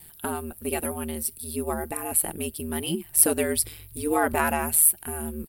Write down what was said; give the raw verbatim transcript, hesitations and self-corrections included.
Um, the other one is you are a badass at making money. So there's you are a badass um,